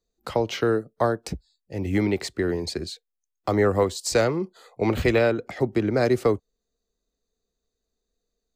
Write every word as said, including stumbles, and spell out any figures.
culture, art and human experiences. I'm your host Sam, ومن خلال حب المعرفة